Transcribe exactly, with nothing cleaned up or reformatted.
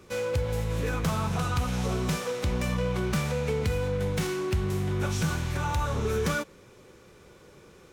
Yamaha.